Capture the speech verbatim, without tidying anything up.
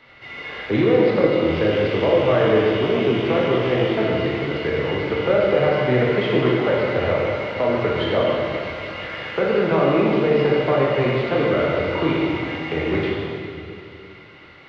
The U N spokesman says as the wildfire is really trying to obtain clemency for the seals, but first there has to be an official request for help from the British government. President Armines may send a five-page telegram to the Queen, in which